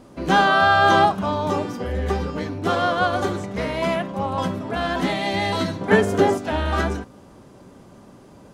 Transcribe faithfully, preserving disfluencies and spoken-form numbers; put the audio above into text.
No homes where the wind blows, can't walk running. Christmas